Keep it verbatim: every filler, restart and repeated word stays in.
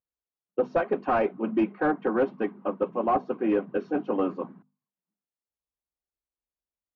The second type would be characteristic of the philosophy of essentialism.